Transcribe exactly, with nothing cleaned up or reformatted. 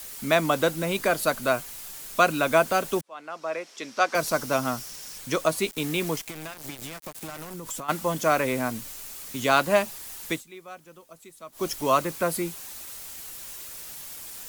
ਮੈਂ ਮਦਦ ਨਹੀਂ ਕਰ ਸਕਦਾ, ਪਰ ਲਗਾਤਾਰ ਤੂਫਾਨਾਂ ਬਾਰੇ ਚਿੰਤਾ ਕਰ ਸਕਦਾ ਹਾਂ ਜੋ ਅਸੀਂ ਇੰਨੀ ਮੁਸ਼ਕਿਲ ਨਾਲ ਬੀਜੀਆਂ ਫਸਲਾਂ ਨੂੰ ਨੁਕਸਾਨ ਪਹੁੰਚਾ ਰਹੇ ਹਨ। ਯਾਦ ਹੈ ਪਿਛਲੀ ਵਾਰ ਜਦੋਂ ਅਸੀਂ ਸਭ ਕੁਝ ਗੁਆ ਦਿੱਤਾ ਸੀ?